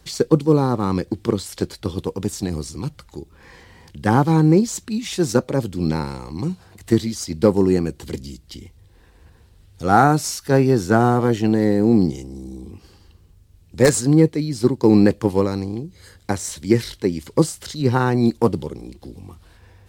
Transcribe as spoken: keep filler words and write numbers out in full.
Když se odvoláváme uprostřed tohoto obecného zmatku, dává nejspíše zapravdu nám, kteří si dovolujeme tvrditi. Láska je závažné umění. Vezměte ji z rukou nepovolaných a svěřte ji v ostříhání odborníkům.